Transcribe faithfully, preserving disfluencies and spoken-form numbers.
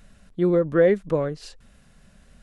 You were brave boys.